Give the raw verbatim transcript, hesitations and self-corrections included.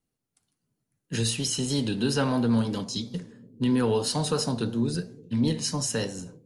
Je suis saisi de deux amendements identiques, numéros cent soixante-douze et mille cent seize.